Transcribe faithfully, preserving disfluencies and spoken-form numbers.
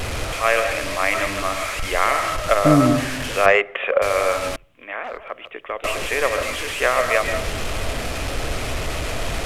Teil in meinem Jahr. Äh, mhm. Seit, äh, ja, das habe ich dir, glaube ich, erzählt, aber dieses Jahr, wir haben